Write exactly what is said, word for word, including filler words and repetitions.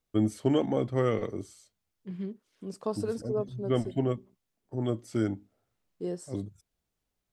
Wenn es hundert Mal teurer ist, Mhm. Und es kostet und es insgesamt insgesamt hundertzehn. hundert, hundertzehn. Yes. Also